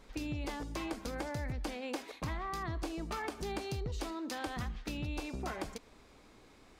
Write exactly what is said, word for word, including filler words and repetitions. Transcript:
Happy, happy birthday, happy birthday, Shonda, happy birthday.